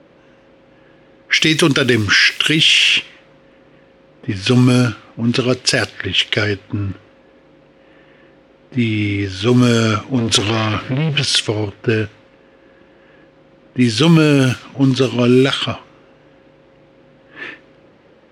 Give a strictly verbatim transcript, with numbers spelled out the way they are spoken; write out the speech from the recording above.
steht unter dem Strich die Summe unserer Zärtlichkeiten, die Summe unserer Liebesworte, die Summe unserer Lacher,